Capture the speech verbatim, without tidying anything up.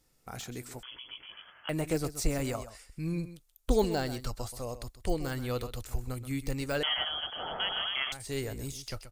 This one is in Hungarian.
Második fok. Ennek ez a célja. Tonnányi tapasztalatot, tonnányi adatot fognak gyűjteni vele. Célja nincs, csak